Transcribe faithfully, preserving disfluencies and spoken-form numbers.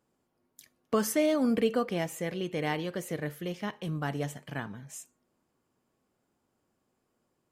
Posee un rico quehacer literario que se refleja en varias ramas.